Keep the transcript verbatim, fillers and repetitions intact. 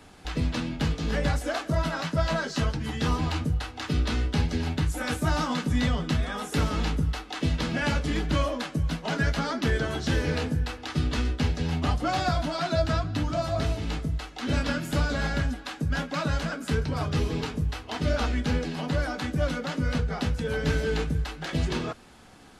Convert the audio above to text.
Et y'a ce qu'on appelle les champignons. C'est ça, on dit on est ensemble. Mais à Tito, on n'est pas mélangés. On peut avoir le même boulot, les mêmes salaires, mais pas les mêmes étoiles. On peut habiter, on peut habiter le même quartier.